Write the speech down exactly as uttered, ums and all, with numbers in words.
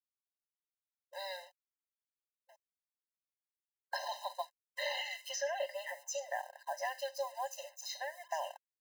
嗯，其实也可以很近的，好像就坐摩铁几十分钟就到了。